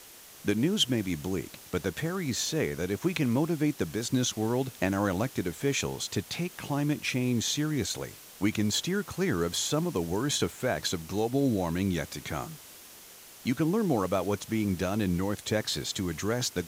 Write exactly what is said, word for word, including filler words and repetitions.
The news may be bleak, but the Perrys say that if we can motivate the business world and our elected officials to take climate change seriously, we can steer clear of some of the worst effects of global warming yet to come. You can learn more about what's being done in North Texas to address the